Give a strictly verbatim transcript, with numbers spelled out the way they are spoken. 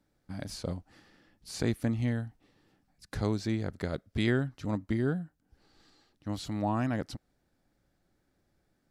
All right, so it's safe in here. It's cozy. I've got beer. Do you want a beer? Do you want some wine? I got some.